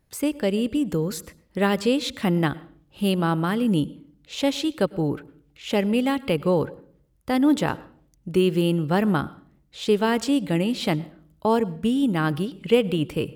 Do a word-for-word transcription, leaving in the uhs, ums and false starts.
से करीबी दोस्त राजेश खन्ना, हेमा मालिनी, शशि कपूर, शर्मिला टैगोर, तनुजा, देवेन वर्मा, शिवाजी गणेशन और बी नागी रेड्डी थे।